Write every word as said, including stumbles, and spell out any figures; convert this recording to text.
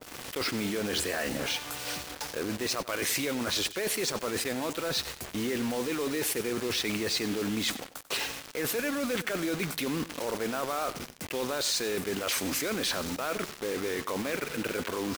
dos millones de años. Desaparecían unas especies, aparecían otras, y el modelo de cerebro seguía siendo el mismo. El cerebro del Cardiodictyon ordenaba todas eh, las funciones: andar, beber, comer, reproducir.